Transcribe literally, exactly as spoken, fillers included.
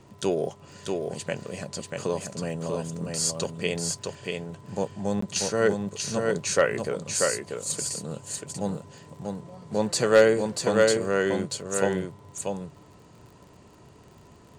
door, door, which meant we had to pull off the main line, the main stop in, stop in, Montreux, Montreux, Montreux, Switzerland, Switzerland, Montero, Montero, Montero, from, from